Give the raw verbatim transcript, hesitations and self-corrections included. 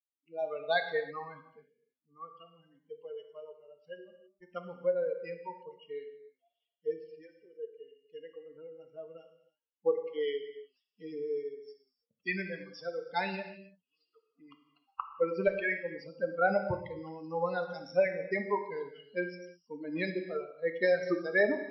La verdad que no, este, no estamos en el tiempo adecuado para hacerlo. Estamos fuera de tiempo porque es cierto de que quiere comenzar unas obras porque eh, tienen demasiado caña y por eso la quieren comenzar temprano porque no, no van a alcanzar en el tiempo que es conveniente para el que es azucarero.